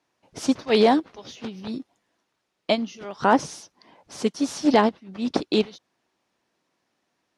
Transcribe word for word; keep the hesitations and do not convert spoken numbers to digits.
Citoyens, poursuivit Enjolras, c'est ici la République et le